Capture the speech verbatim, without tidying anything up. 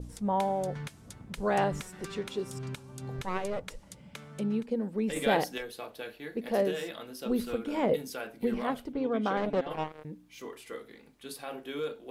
small breaths, that you're just quiet, and you can reset. Hey guys, there's SoftTech here, because and today on this episode we forget. Inside the Gear we have Box, to be we'll reminded on short stroking, just how to do it.